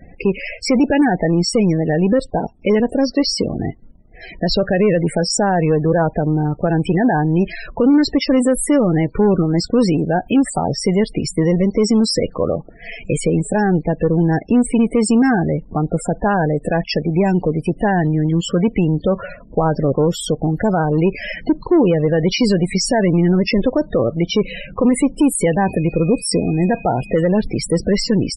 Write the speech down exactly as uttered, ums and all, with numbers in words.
che si è dipanata all'insegna della libertà e della trasgressione. La sua carriera di falsario è durata una quarantina d'anni, con una specializzazione pur non esclusiva in falsi di artisti del ventesimo secolo, e si è infranta per una infinitesimale quanto fatale traccia di bianco di titanio in un suo dipinto, quadro rosso con cavalli, di cui aveva deciso di fissare nel millenovecentoquattordici come fittizia data di produzione da parte dell'artista espressionista.